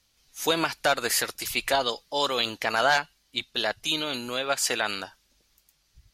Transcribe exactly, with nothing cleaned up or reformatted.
Fue más tarde certificado oro en Canadá y platino en Nueva Zelanda.